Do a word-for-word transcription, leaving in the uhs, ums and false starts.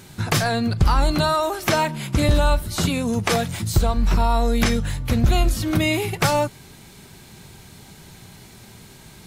And I know that he loves you, but somehow you convince me of